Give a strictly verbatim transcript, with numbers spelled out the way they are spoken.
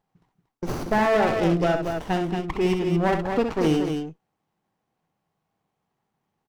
The spiral index can be created more quickly